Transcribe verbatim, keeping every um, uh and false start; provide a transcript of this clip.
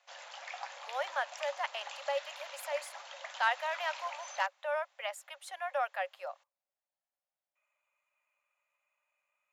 মই মাত্ৰ এটা এণ্টিবায়'টিকহে বিচাৰিছোঁ। তাৰ কাৰণে আকৌ মোক ডাক্তৰৰ প্ৰেছক্ৰিপশ্যনৰ দৰকাৰ কিয়?